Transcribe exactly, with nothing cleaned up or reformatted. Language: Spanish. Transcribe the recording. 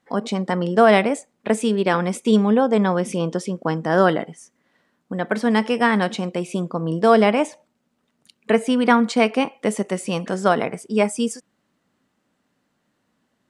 ochenta mil dólares recibirá un estímulo de novecientos cincuenta dólares. Una persona que gana ochenta y cinco mil dólares recibirá un cheque de setecientos dólares y así